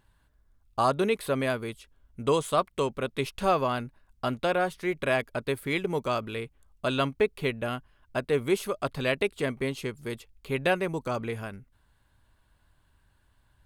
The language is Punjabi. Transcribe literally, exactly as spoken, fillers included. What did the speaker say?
ਆਧੁਨਿਕ ਸਮਿਆਂ ਵਿੱਚ, ਦੋ ਸਭ ਤੋਂ ਪ੍ਰਤਿਸ਼ਠਾਵਾਨ ਅੰਤਰਰਾਸ਼ਟਰੀ ਟਰੈਕ ਅਤੇ ਫੀਲਡ ਮੁਕਾਬਲੇ ਓਲੰਪਿਕ ਖੇਡਾਂ ਅਤੇ ਵਿਸ਼ਵ ਅਥਲੈਟਿਕਸ ਚੈਂਪੀਅਨਸ਼ਿਪ ਵਿੱਚ ਖੇਡਾਂ ਦੇ ਮੁਕਾਬਲੇ ਹਨ।